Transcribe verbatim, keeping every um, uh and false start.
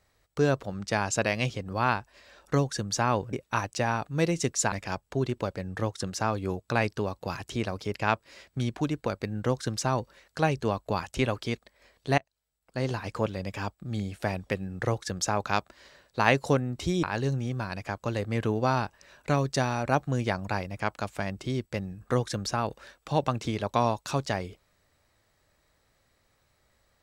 เพื่อผมจะแสดงให้เห็นว่าโรคซึมเศร้าอาจจะไม่ได้ศึกษาครับผู้ที่ป่วยเป็นโรคซึมเศร้าอยู่ใกล้ตัวกว่าที่เราคิดครับมีผู้ที่ป่วยเป็นโรคซึมเศร้าใกล้ตัวกว่าที่เราคิดและหลายๆคนเลยนะครับมีแฟนเป็นโรคซึมเศร้าครับหลายคนที่หาเรื่องนี้มานะครับก็เลยไม่รู้ว่าเราจะรับมืออย่างไรนะครับกับแฟนที่เป็นโรคซึมเศร้าเพราะบางทีเราก็เข้าใจ